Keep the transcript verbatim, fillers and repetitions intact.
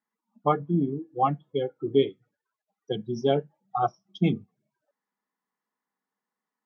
"What do you want here today?" the Desert asked him.